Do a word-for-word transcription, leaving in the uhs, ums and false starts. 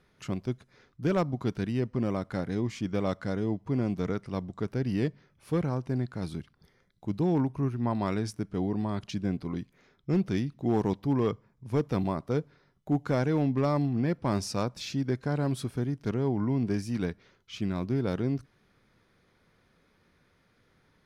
Ciontâc, de la bucătărie până la careu și de la careu până îndărăt la bucătărie, fără alte necazuri. Cu două lucruri m-am ales de pe urma accidentului. Întâi, cu o rotulă vătămată, cu care umblam nepansat și de care am suferit rău luni de zile, și în al doilea rând,